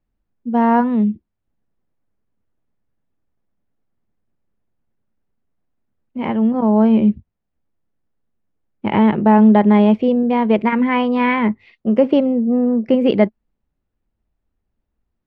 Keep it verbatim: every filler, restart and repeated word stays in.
Vâng, dạ đúng rồi. Dạ, vâng, đợt này phim à, Việt Nam hay nha. Cái phim ừm, kinh dị đợt